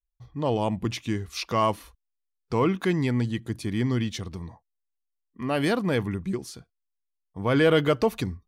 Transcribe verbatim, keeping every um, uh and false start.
на лампочки, в шкаф. Только не на Екатерину Ричардовну. Наверное, влюбился. Валера Готовкин?